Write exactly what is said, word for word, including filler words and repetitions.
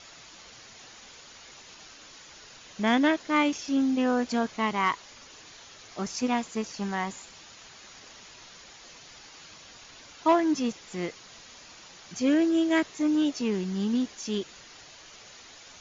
ななかい診療所からお知らせします。本日じゅうにがつにじゅうににち